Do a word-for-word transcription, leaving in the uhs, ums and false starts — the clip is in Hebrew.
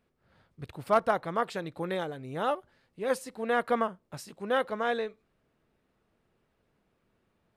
בתקופת ההקמה, כשאני קונה על הנייר, יש סיכוני הקמה. הסיכוני הקמה האלה